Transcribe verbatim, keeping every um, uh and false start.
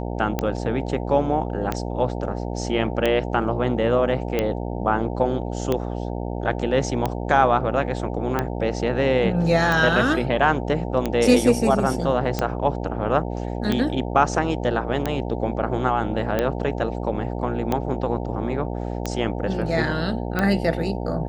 tanto el ceviche como las ostras. Siempre están los vendedores que van con sus, aquí le decimos cavas, ¿verdad? Que son como una especie de, de refrigerantes donde sí, ellos sí, sí, guardan sí, sí. todas esas ostras, ¿verdad? Uh-huh. Y, y pasan y te las venden y tú compras una bandeja de ostra y te las comes con limón junto con tus amigos. Siempre eso es. Ya, ay, qué rico.